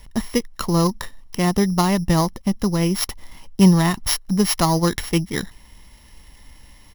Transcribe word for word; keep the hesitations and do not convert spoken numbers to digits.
A thick cloak, gathered by a belt at the waist, enwraps the stalwart figure.